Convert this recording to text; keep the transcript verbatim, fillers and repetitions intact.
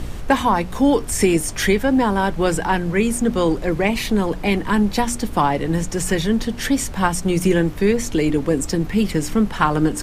The High Court says Trevor Mallard was unreasonable, irrational and unjustified in his decision to trespass New Zealand First leader Winston Peters from Parliament's